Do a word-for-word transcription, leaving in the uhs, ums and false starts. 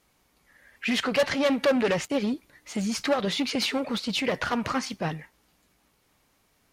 Jusqu'au quatrième tome de la série, ces histoires de succession constituent la trame principale.